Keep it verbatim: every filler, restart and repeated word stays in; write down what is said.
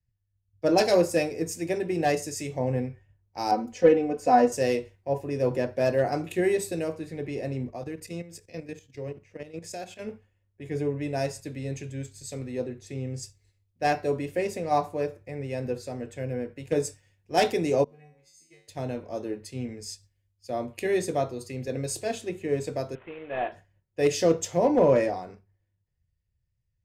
But like I was saying, it's going to be nice to see Honan um, training with Saisei. Hopefully they'll get better. I'm curious to know if there's going to be any other teams in this joint training session, because it would be nice to be introduced to some of the other teams that they'll be facing off with in the end of summer tournament. Because like in the opening, we see a ton of other teams. So I'm curious about those teams, and I'm especially curious about the team that they showed Tomoe on.